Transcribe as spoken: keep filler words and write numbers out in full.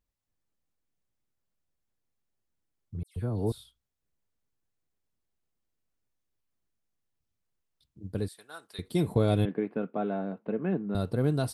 Mira vos. Impresionante. ¿Quién juega en el Crystal Palace? Tremenda, tremenda